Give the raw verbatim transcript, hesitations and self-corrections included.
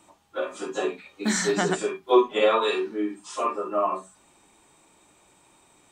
Van Dijk. He says if it went early, it moved further north.